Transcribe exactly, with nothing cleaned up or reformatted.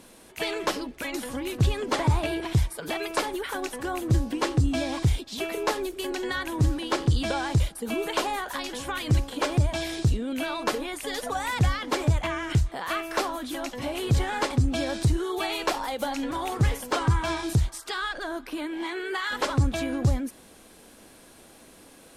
Been Cupid, freaking babe. So let me tell you how it's going to be. Yeah, you can run your game, but not on me, boy. So who the hell are you trying to kid? You know this is what I did. I I called your pager and your two-way boy, but no response. Start looking and I found you in.